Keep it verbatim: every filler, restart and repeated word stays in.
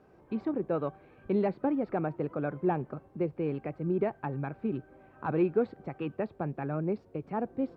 Y sobre todo, en las varias gamas del color blanco, desde el cachemira al marfil, abrigos, chaquetas, pantalones, echarpes